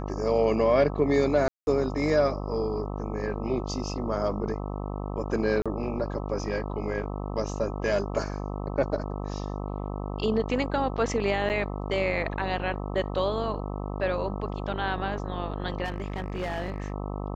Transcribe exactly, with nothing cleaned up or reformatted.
o no haber comido nada todo el día, o tener muchísima hambre, o tener una capacidad de comer bastante alta. Y no tienen como posibilidad de, de agarrar de todo, pero un poquito nada más, no, no en grandes cantidades.